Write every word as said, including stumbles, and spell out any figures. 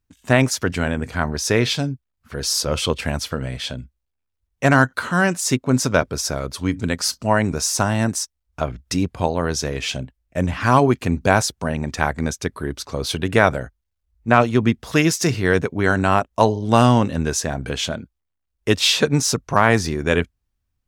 Thanks for joining the conversation for social transformation. In our current sequence of episodes, we've been exploring the science of depolarization and how we can best bring antagonistic groups closer together. Now, you'll be pleased to hear that we are not alone in this ambition. It shouldn't surprise you that if